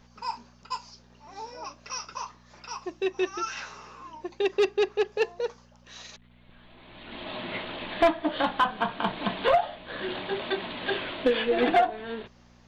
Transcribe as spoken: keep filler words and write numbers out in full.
Ha ha ha ha ha!